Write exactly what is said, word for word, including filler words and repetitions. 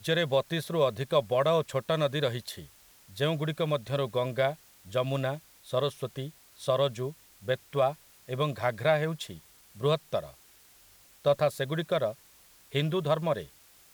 ରାଜ୍ୟରେ ବତିଶରୁ ଅଧିକ ବଡ଼ ଓ ଛୋଟ ନଦୀ ରହିଛି, ଯେଉଁଗୁଡ଼ିକ ମଧ୍ୟରୁ ଗଙ୍ଗା, ଯମୁନା, ସରସ୍ୱତୀ, ସରଜୁ, ବେତ୍ୱା ଏବଂ ଘାଘ୍ରା ହେଉଛି ବୃହତ୍ତର, ତଥା ସେଗୁଡ଼ିକର ହିନ୍ଦୁ ଧର୍ମରେ